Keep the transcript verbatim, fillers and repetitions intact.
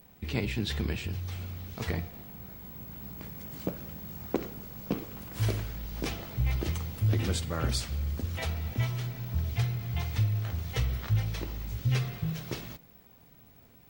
Communications Commission. Okay. Thank you, Mister Barris.